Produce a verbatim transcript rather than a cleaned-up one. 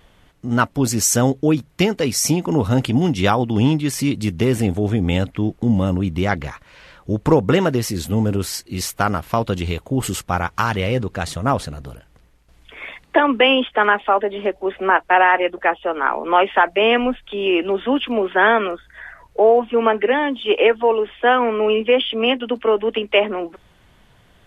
na posição oitenta e cinco no ranking mundial do Índice de Desenvolvimento Humano, I D H. O problema desses números está na falta de recursos para a área educacional, senadora? Também está na falta de recursos na, para a área educacional. Nós sabemos que nos últimos anos houve uma grande evolução no investimento do produto interno